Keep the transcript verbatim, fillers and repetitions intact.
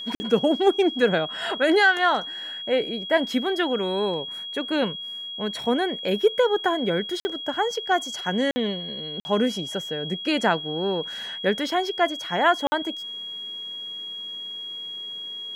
너무 힘들어요. 왜냐하면 일단 기본적으로 조금 어, 저는 아기 때부터 한 열두 시부터 한 시까지 자는 버릇이 있었어요. 늦게 자고 열두 시, 한 시까지 자야 저한테 기...